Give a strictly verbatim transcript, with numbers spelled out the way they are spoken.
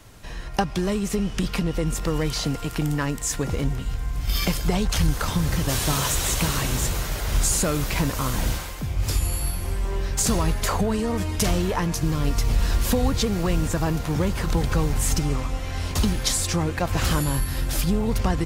A blazing beacon of inspiration ignites within me. If they can conquer the vast skies, so can I. So I toil day and night, forging wings of unbreakable gold steel, each stroke of the hammer fueled by the